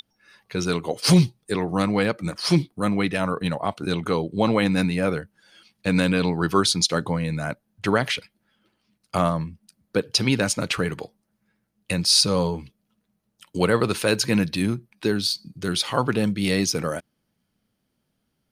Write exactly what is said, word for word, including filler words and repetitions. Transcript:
because it'll go, boom, it'll run way up and then boom, run way down, or, you know, up, it'll go one way and then the other, and then it'll reverse and start going in that direction. Um, but to me, that's not tradable. And so whatever the Fed's going to do, there's, there's Harvard M B As that are